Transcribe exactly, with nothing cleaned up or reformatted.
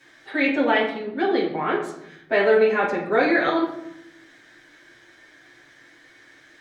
Create the life you really want by learning how to grow your own